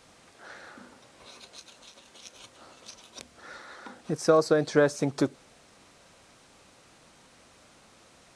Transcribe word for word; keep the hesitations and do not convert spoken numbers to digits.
It's also interesting to